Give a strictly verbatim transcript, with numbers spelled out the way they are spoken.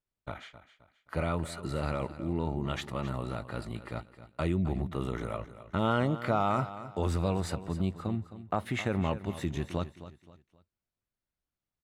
Kraus zahral úlohu naštvaného zákazníka a Jumbo mu to zožral. Hanka, ozvalo sa podnikom a Fischer mal pocit, že tlak...